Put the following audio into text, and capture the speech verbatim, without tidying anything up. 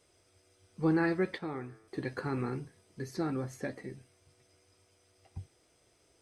When I returned to the common, the sun was setting.